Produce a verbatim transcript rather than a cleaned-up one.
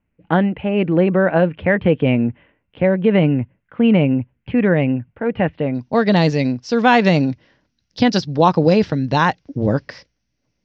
unpaid labor of caretaking, caregiving, cleaning, tutoring, protesting, organizing, surviving. Can't just walk away from that work.